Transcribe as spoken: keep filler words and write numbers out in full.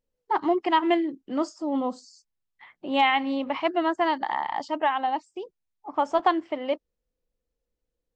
لا، ممكن اعمل نص ونص. يعني بحب مثلا اشبر على نفسي، وخاصة في اللبس.